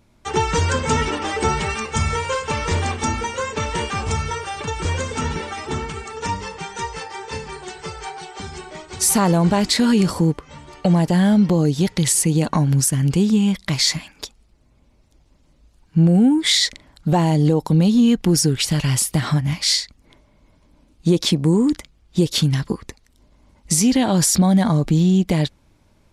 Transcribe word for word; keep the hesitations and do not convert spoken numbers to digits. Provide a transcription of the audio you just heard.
سلام بچه های خوب، اومدم با یه قصه آموزنده قشنگ. موش و لقمه بزرگتر از دهانش. یکی بود، یکی نبود. زیر آسمان آبی در